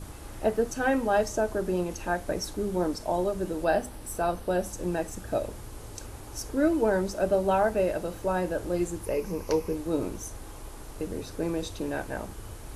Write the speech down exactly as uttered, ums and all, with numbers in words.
At the time, livestock were being attacked by screwworms all over the west, southwest, and Mexico. Screwworms are the larvae of a fly that lays its eggs in open wounds. If you're squeamish, tune out now.